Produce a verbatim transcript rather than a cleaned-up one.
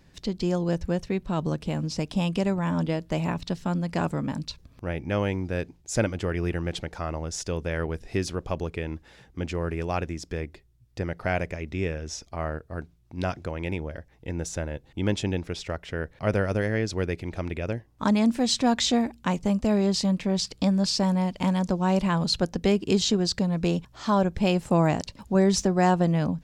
to deal with with Republicans. They can't get around it. They have to fund the government. Right. Knowing that Senate Majority Leader Mitch McConnell is still there with his Republican majority, a lot of these big Democratic ideas are are not going anywhere in the Senate. You mentioned infrastructure. Are there other areas where they can come together? On infrastructure, I think there is interest in the Senate and at the White House, but the big issue is going to be how to pay for it. Where's the revenue?